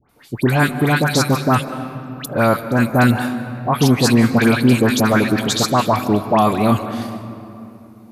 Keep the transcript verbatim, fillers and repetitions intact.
Ja kyllähän, kyllähän tässä tota, tämän, tämän asumisen ympärillä kiinteistön välityksessä tapahtuu paljon.